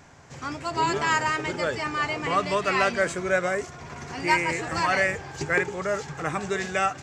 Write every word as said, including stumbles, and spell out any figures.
हमको बहुत आराम है, जब से हमारे बहुत बहुत अल्लाह का शुक्र है भाई कि हमारे स्काई रिपोर्टर अल्हम्दुलिल्लाह